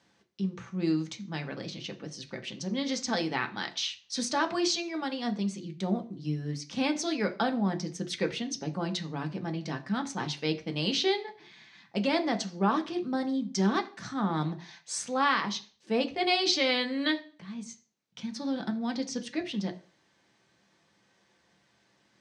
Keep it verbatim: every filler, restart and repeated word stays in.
improved my relationship with subscriptions. I'm going to just tell you that much. So stop wasting your money on things that you don't use. Cancel your unwanted subscriptions by going to rocketmoney.com slash fake the nation. Again, that's rocketmoney.com slash fake the nation. Guys, cancel the unwanted subscriptions at